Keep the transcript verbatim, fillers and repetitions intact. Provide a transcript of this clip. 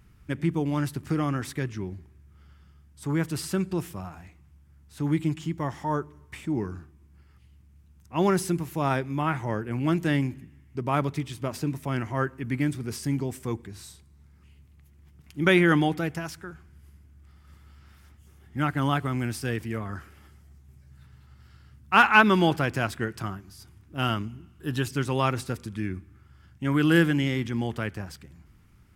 that people want us to put on our schedule. So we have to simplify so we can keep our heart pure. I want to simplify my heart, and one thing the Bible teaches about simplifying a heart, it begins with a single focus. Anybody here a multitasker? You're not going to like what I'm going to say if you are. I, I'm a multitasker at times. Um, it just there's a lot of stuff to do. You know, we live in the age of multitasking.